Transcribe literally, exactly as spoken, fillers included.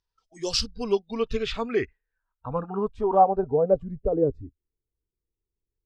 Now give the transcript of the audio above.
ওই অসভ্য লোকগুলো থেকে সামলে আমার মনে হচ্ছে ওরা আমাদের গয়না চুরির তালে আছে।